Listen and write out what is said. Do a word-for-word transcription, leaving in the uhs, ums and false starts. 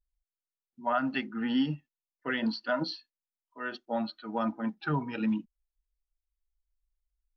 one degree, for instance, corresponds to one point two millimeters.